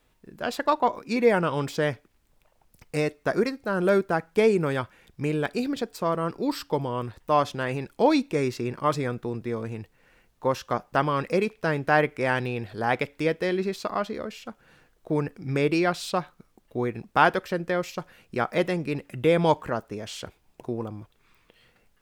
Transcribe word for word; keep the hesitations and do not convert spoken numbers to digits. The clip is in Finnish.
Tässä koko ideana on se, että yritetään löytää keinoja, millä ihmiset saadaan uskomaan taas näihin oikeisiin asiantuntijoihin, koska tämä on erittäin tärkeää niin lääketieteellisissä asioissa, kuin mediassa, kuin päätöksenteossa ja etenkin demokratiassa kuulemma.